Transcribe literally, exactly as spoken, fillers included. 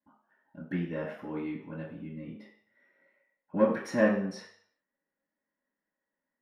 and be there for you whenever you need. I won't pretend